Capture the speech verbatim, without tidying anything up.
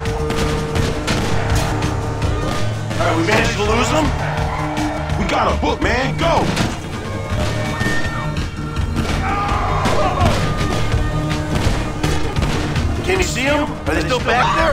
All right, we managed to lose him. We got a book, man. Go. Can you see them? Are they still back there?